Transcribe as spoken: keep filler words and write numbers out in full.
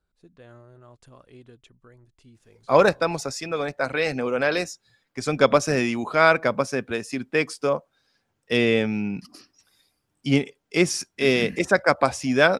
Ahora estamos haciendo con estas redes neuronales que son capaces de dibujar, capaces de predecir texto. Eh, y es eh, esa capacidad